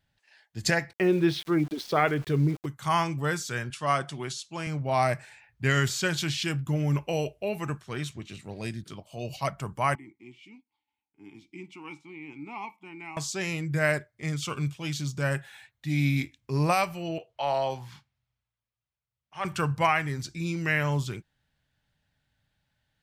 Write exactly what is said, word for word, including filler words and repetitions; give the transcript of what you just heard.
The tech industry decided to meet with Congress and try to explain why there's censorship going all over the place, which is related to the whole Hunter Biden issue. And interestingly enough, they're now saying that in certain places that the level of Hunter Biden's emails and